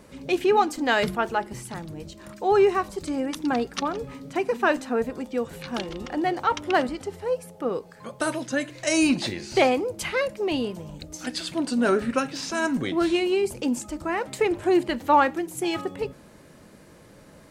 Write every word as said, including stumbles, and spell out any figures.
If you want to know if I'd like a sandwich, all you have to do is make one, take a photo of it with your phone, and then upload it to Facebook. But that'll take ages. Then tag me in it. I just want to know if you'd like a sandwich. Will you use Instagram to improve the vibrancy of the picture?